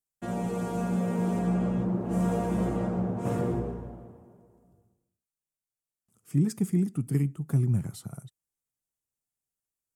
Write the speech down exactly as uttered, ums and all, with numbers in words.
Φίλες και φίλοι του Τρίτου, καλημέρα σας.